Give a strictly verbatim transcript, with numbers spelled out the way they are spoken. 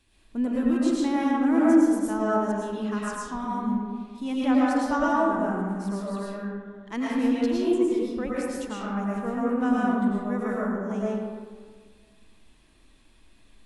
When the bewitched man learns his spell has been cast upon him, he endeavors to battle the sorcerer, and if he obtains it, he breaks the charm by throwing the bone into a river or lake.